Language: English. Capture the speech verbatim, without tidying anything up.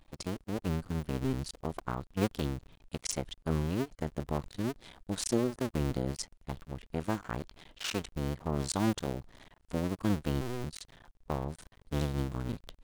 or inconvenience of outlooking, except only that the bottom or sill of the windows at whatever height should be horizontal for the convenience of leaning on it.